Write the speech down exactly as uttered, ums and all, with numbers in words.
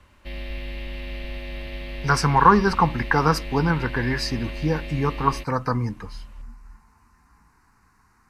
Las hemorroides complicadas pueden requerir cirugía y otros tratamientos.